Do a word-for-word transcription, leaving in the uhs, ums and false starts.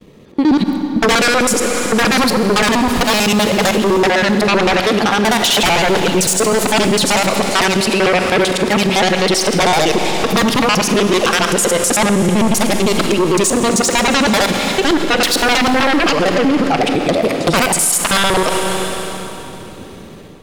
Those those one thing that you learned already on that show is still find yourself times your approach to inherit just a body. When you want to be the opposite, some means that you do something just kind of a bit, and first try to learn what the new color you get. That's how